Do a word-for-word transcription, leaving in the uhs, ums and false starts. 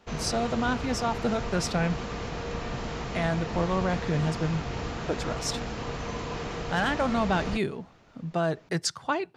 So the Mafia's off the hook this time, and the poor little raccoon has been put to rest. And I don't know about you, but it's quite